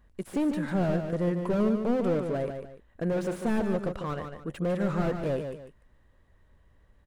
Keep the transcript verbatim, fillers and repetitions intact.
It seemed to her that it had grown older of late, and there was a sad look upon it, which made her heart ache.